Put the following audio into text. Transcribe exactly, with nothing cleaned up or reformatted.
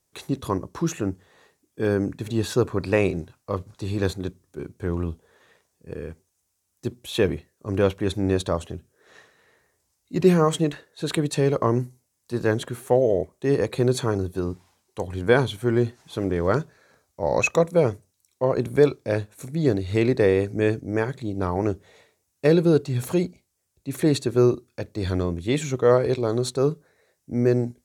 knitren og puslen, øh, det er fordi, jeg sidder på et lagen, og det hele er sådan lidt bøvlet. Øh, det ser vi, om det også bliver sådan næste afsnit. I det her afsnit, så skal vi tale om det danske forår. Det er kendetegnet ved dårligt vejr selvfølgelig, som det jo er, og også godt vejr, og et væld af forvirrende helligdage med mærkelige navne. Alle ved, at de har fri. De fleste ved, at det har noget med Jesus at gøre et eller andet sted. Men